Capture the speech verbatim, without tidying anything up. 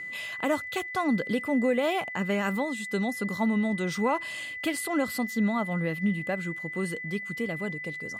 Alors qu'attendent les Congolais avant justement ce grand moment de joie? Quels sont leurs sentiments avant la venue du pape? Je vous propose d'écouter la voix de quelques-uns.